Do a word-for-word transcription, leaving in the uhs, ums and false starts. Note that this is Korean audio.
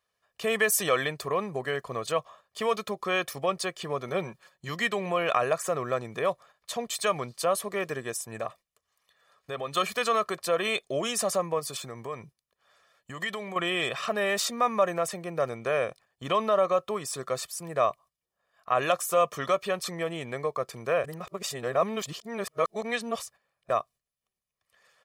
케이비에스 열린 토론 목요일 코너죠. 키워드 토크의 두 번째 키워드는 유기동물 안락사 논란인데요. 청취자 문자 소개해드리겠습니다. 네, 먼저 휴대전화 끝자리 오이사삼 번 쓰시는 분. 유기동물이 한 해에 십만 마리나 생긴다는데 이런 나라가 또 있을까 싶습니다. 안락사 불가피한 측면이 있는 것 같은데